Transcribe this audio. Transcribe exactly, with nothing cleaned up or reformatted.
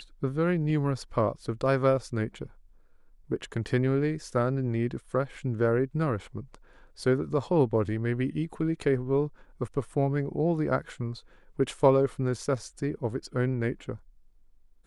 except the very numerous parts of diverse nature, which continually stand in need of fresh and varied nourishment, so that the whole body may be equally capable of performing all the actions which follow from the necessity of its own nature.